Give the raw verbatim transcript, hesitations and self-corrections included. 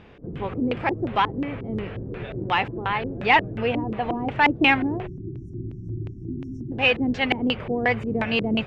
Well, can they press a button and it's Wi-Fi? Yep, we have the Wi-Fi camera. Pay attention to any cords. You don't need anything